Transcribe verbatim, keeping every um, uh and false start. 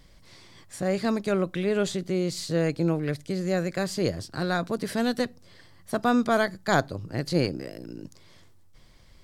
θα είχαμε και ολοκλήρωση της κοινοβουλευτικής διαδικασίας. Αλλά από ό,τι φαίνεται θα πάμε παρακάτω, έτσι.